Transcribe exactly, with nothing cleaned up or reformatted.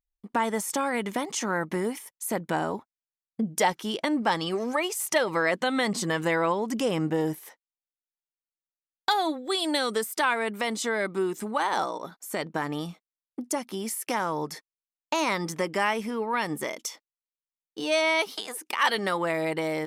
"By the Star Adventurer booth," said Bo. Ducky and Bunny raced over at the mention of their old game booth. "Oh, we know the Star Adventurer booth well," said Bunny. Ducky scowled. "And the guy who runs it." "Yeah, he's gotta know where it is."